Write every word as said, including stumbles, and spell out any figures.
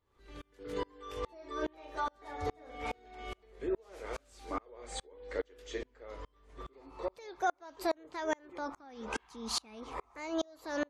Była raz mała, słodka dziewczynka, którą ko... Tylko posprzątałem pokoik dzisiaj, a nie usądzę.